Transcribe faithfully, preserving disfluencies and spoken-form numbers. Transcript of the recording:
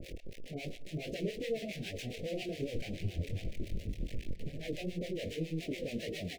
หมอหมอจะไม่พูดว่าหายครับเพราะว่ามันมีโอกาสหายครับเราต้องต้องอย่าเพิ่งคุยกันไปก่อน